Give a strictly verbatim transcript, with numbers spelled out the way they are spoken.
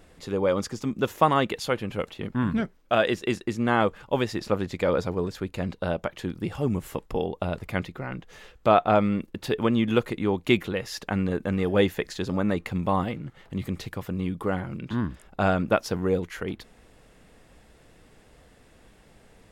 to the away ones, because the, the fun I get, sorry to interrupt you, mm. no. uh, is, is is now, obviously it's lovely to go, as I will this weekend, uh, back to the home of football, uh, the county ground. But um, to, when you look at your gig list and the, and the away fixtures, and when they combine and you can tick off a new ground, mm. um, that's a real treat.